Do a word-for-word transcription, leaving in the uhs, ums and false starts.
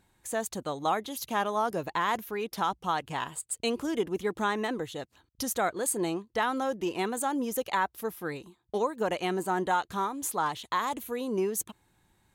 Access to the largest catalog of ad-free top podcasts included with your Prime membership. To start listening, download the Amazon Music app for free or go to amazon.com slash ad-free news.